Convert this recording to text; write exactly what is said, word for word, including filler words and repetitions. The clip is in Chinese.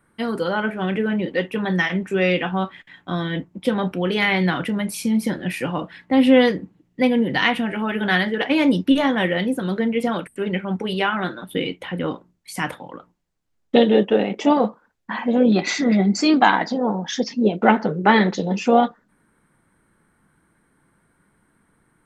没有得到的时候，这个女的这么难追，然后嗯，这么不恋爱脑，这么清醒的时候，但是那个女的爱上之后，这个男的觉得，哎呀，你变了人，你怎么跟之前我追你的时候不一样了呢？所以他就下头了。对对对，就哎，就也是人性吧，这种事情也不知道怎么办，只能说